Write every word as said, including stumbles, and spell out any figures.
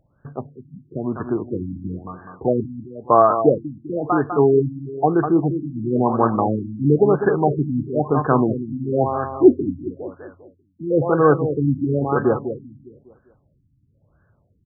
Can we do it? But yeah, that's the story. I'm just doing one on one now. You're going to sit in my city, often coming more. Yes, I know it's a thing.